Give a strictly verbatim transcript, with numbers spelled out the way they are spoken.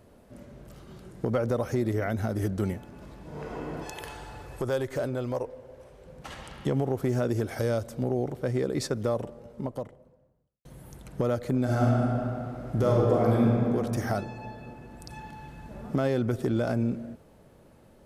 وبعد رحيله عن هذه الدنيا، وذلك أن المرء يمر في هذه الحياة مرور، فهي ليست دار مقر ولكنها دار ضعن وارتحال، ما يلبث إلا أن